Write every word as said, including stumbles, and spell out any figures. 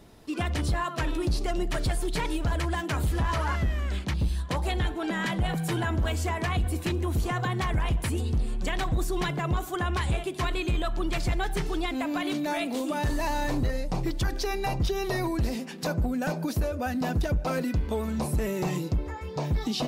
Dida to chop and twitch them we coach us uchadi valulanga flower. Okay na guna left to lambwesha right if into fiaba na righty. Jano busu madama fula ma eki twali lilo kunjesha noti kunyanda pali breaki. Nangu malande ichoche na chile ule chakula kusebanya pya pali ponse. She